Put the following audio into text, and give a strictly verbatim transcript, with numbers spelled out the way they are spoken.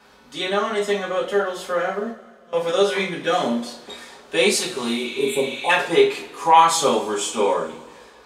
Do you know anything about Turtles Forever? Well, for those of you who don't, basically it's an epic crossover story.